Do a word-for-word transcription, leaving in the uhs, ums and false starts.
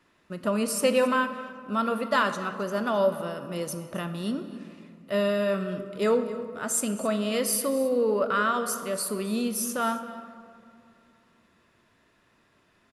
Então, isso seria uma, uma novidade, uma coisa nova mesmo para mim. Um, eu, assim, conheço a Áustria, a Suíça,